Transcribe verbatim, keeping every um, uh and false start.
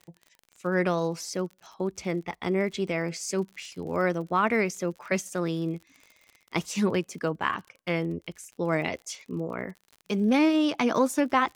fertile, so potent. The energy there is so pure. The water is so crystalline. I can't wait to go back and explore it more. In May, I also got